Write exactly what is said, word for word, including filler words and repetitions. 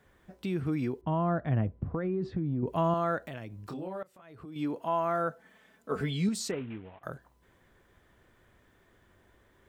you who you are, and I praise who you are, and I glorify who you are, or who you say you are.